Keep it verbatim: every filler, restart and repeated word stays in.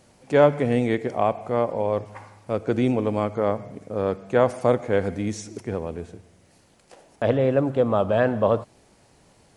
क्या कहेंगे कि आपका और कदीम उलमा का क्या फ़र्क है हदीस के हवाले से? अहले इल्म के माबैन बहुत